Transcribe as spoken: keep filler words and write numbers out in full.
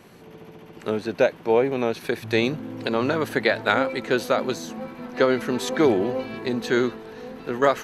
I was a deck boy when I was fifteen, and I'll never forget that, because that was going from school into the rough